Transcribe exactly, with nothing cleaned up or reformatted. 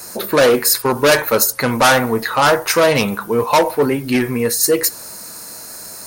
Salt flakes for breakfast combined with hard training will hopefully give me a six